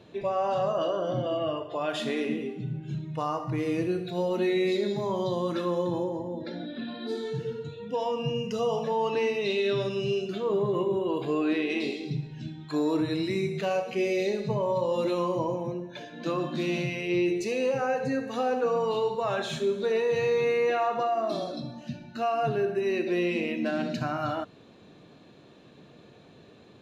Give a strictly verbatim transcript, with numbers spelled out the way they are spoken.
পাশে পাপের পরে মরণ, বন্ধ মনে অন্ধ হয়ে করলি কাকে বরণ। তোকে যে আজ ভালোবাসবে আবার কাল দেবে না ঠাঁ।